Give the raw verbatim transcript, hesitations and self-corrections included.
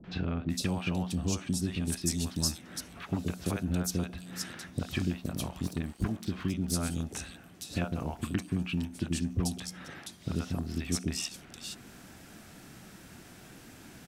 Und, äh, liegt ja auch schon auf den Hurfen sicher, deswegen muss man aufgrund der zweiten Halbzeit natürlich dann auch mit dem Punkt zufrieden sein und Hertha auch beglückwünschen zu diesem Punkt. Das haben sie sich wirklich